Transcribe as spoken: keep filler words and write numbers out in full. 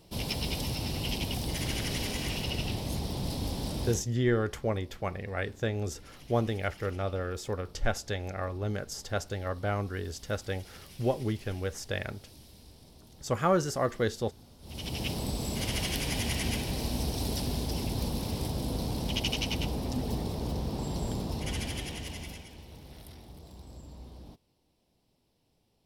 this year twenty twenty, right? Things, one thing after another, is sort of testing our limits, testing our boundaries, testing what we can withstand. So how is this archway still?